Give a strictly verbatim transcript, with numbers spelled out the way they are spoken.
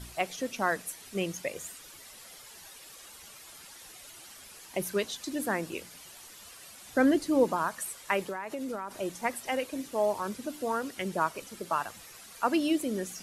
Extra Charts namespace. I switch to Design View. From the toolbox, I drag and drop a text edit control onto the form and dock it to the bottom. I'll be using this